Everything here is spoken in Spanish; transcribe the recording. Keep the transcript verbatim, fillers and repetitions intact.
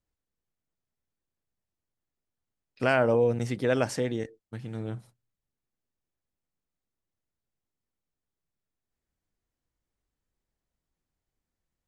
Claro, ni siquiera la serie, imagínate.